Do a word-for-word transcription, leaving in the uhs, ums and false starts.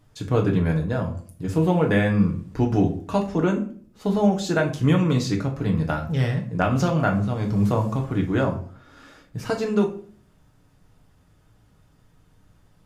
짚어드리면은요, 소송을 낸 부부, 커플은 소송욱 씨랑 김용민 씨 커플입니다. 예. 남성, 남성의 동성 커플이고요. 사진도